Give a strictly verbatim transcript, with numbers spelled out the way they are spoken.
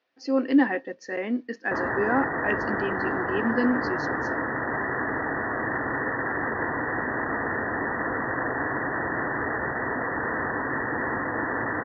Die Konzentration innerhalb der Zellen ist also höher als in dem sie umgebenden Süßwasser.